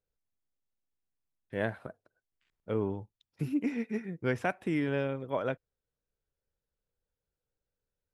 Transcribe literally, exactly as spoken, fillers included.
Thế à? Ừ. Người sắt thì là- gọi là